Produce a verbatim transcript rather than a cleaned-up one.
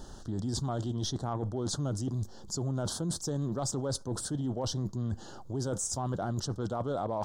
Spiel. Dieses Mal gegen die Chicago Bulls hundertsieben zu hundertfünfzehn. Russell Westbrook für die Washington Wizards zwar mit einem Triple-Double, aber auch